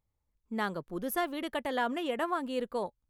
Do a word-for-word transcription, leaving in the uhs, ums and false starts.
நாங்க புதுசா வீடு கட்டலாம்னு இடம் வாங்கியிருக்கோம்.